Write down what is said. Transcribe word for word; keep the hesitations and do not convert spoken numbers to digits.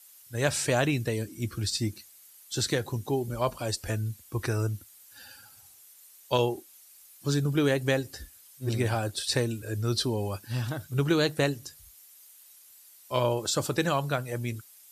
Når jeg er færdig en dag i politik, så skal jeg kunne gå med oprejst pande på gaden. Og prøv at se, nu blev jeg ikke valgt, mm. hvilket jeg har et totalt nedtur over. Ja. Men nu blev jeg ikke valgt. Og så for denne her omgang er min